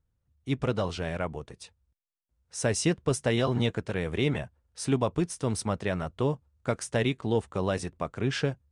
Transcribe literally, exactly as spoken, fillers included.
и продолжая работать. Сосед постоял некоторое время, с любопытством смотря на то, как старик ловко лазит по крыше,